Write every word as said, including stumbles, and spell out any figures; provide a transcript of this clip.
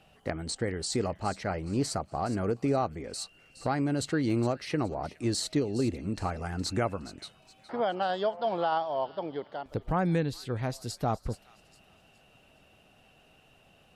Demonstrator Silapachai Nisapa noted the obvious. Prime Minister Yingluck Shinawatra is still leading Thailand's government. The Prime Minister has to stop